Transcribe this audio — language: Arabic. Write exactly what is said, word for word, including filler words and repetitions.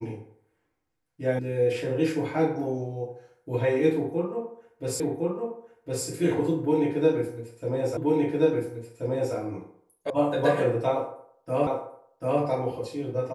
يعني الشرغيش وحجمه و- وهيئته كله، بس وكله بس في خطوط بني كده بت- بتتميز بني كده بت- بتتميز عنه. اه، ده بكر ده طعم، ده ده طعمه خطير ده.